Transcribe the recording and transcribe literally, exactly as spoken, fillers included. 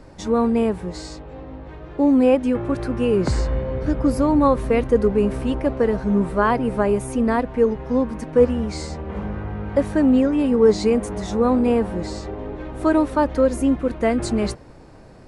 João Neves. Um médio português recusou uma oferta do Benfica para renovar e vai assinar pelo Clube de Paris. A família e o agente de João Neves foram fatores importantes nesta